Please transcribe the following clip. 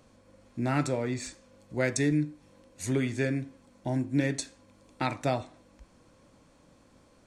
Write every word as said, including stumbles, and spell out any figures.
Nad oedd, wedyn, flwyddyn, ond nid ardal.